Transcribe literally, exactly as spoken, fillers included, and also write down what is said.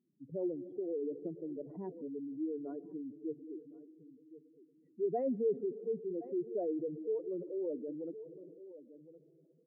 compelling story of something that happened in the year nineteen fifty. The evangelist was preaching a crusade in Portland, Oregon, when a